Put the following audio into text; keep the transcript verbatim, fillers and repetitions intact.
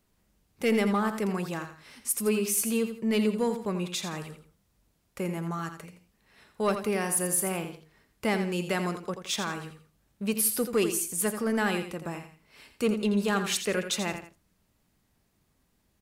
Ти не мати моя, з твоїх слів нелюбов помічаю. Ти не мати, о ти Азазель, темний демон отчаю. Відступись, заклинаю тебе, тим ім'ям штирочерт.